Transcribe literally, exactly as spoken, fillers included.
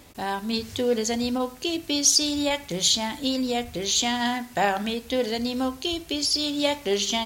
Parmi tous les animaux qui pissent, il y a que le chien, il y a que le chien. Parmi tous les animaux qui pissent, il y a que le chien.